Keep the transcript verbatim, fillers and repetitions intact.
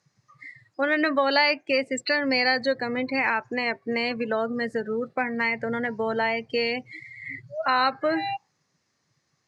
उन्होंने बोला है कि सिस्टर मेरा जो कमेंट है आपने अपने व्लॉग में ज़रूर पढ़ना है। तो उन्होंने बोला है कि आप